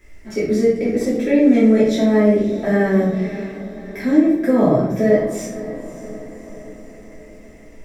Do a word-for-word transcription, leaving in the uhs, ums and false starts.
It was a it was a dream in which I uh, kind of got that